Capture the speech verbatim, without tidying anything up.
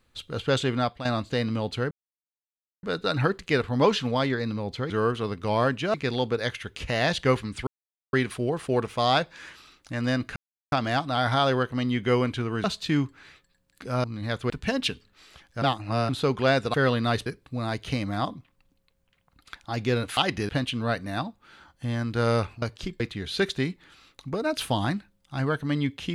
especially if you're not planning on staying in the military. But it doesn't hurt to get a promotion while you're in the military, reserves or the Guard. Just get a little bit extra cash, go from three, three to four, four to five, and then come out. And I highly recommend you go into the reserves to uh, you have to wait to pension. Uh, now, uh, I'm so glad that I'm fairly nice when I came out. I get a, I did a pension right now, and uh, keep it to your sixty, but that's fine. I recommend you keep